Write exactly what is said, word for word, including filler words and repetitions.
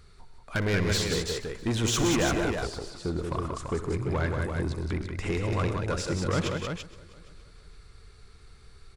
I made a mistake. These are sweet apples, said the fox quickly, wagging his big tail like a dusting brush.